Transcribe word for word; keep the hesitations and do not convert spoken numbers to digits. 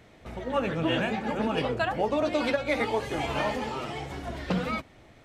そこまで行くんだよね。戻る時だけへこってる。